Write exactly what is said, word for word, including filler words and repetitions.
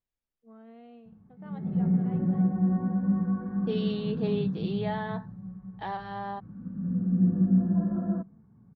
Uầy, làm sao mà chị gặp được anh vậy? thì thì chị ờ, ờ,